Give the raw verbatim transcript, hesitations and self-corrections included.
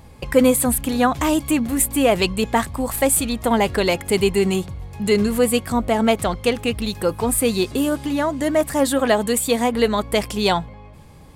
Connaissance client a été boostée avec des parcours facilitant la collecte des données. De nouveaux écrans permettent en quelques clics aux conseillers et aux clients de mettre à jour leur dossier réglementaire client.